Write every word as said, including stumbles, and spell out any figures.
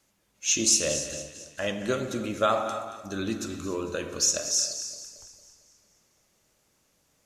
She said, "I am going to give up the little gold I possess."